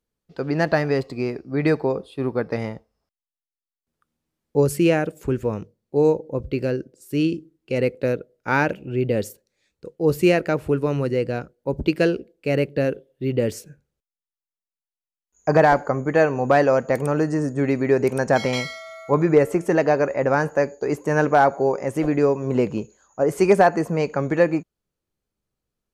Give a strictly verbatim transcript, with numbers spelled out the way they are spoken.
तो बिना time waste किए वीडियो को शुरू करते हैं। ओ C R full form, O optical, C character, are readers. तो ओ सी आर का फुल फॉर्म हो जाएगा ऑप्टिकल कैरेक्टर रीडर्स। अगर आप कंप्यूटर, मोबाइल और टेक्नोलॉजी से जुड़ी वीडियो देखना चाहते हैं, वो भी बेसिक से लगाकर एडवांस तक, तो इस चैनल पर आपको ऐसी वीडियो मिलेगी। और इसी के साथ इसमें कंप्यूटर की